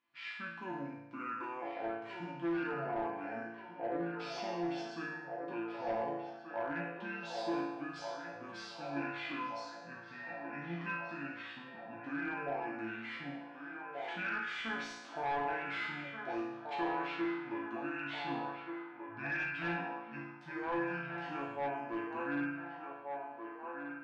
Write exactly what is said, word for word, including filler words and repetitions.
शिखरूपेण अभ्युदयमाने औट्सोर्सिंग् तथा I T service destinations इति इङ्गितेषु उदीयमानेषु शीर्षस्थानेषु पञ्चाशत् नगरेषु बीजिंग् इत्यादिभ्यः नगरेभ्यः